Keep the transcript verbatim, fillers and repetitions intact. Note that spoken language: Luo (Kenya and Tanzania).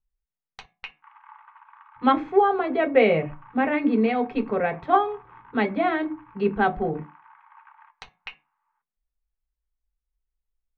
Mafua majaber ma rangine okiko ratong', majan gi purple.